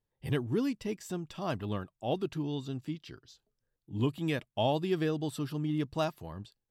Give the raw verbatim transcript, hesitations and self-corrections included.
and it really takes some time to learn all the tools and features. Looking at all the available social media platforms